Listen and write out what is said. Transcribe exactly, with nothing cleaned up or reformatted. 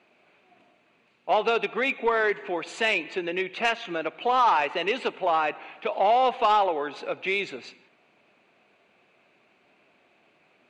Although the Greek word for saints in the New Testament applies and is applied to all followers of Jesus,